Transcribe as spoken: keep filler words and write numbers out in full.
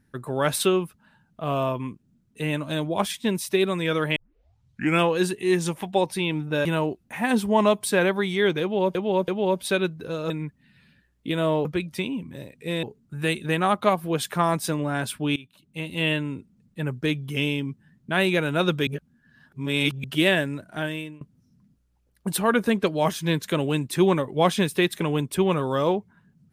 aggressive. Um, and, and Washington State, on the other hand, you know, is is a football team that, you know, has one upset every year. They will they will they will upset a, uh, you know, a big team. And they they knock off Wisconsin last week in in a big game. Now you got another big. I mean, again, I mean, it's hard to think that Washington's going to win two in a Washington State's going to win two in a row.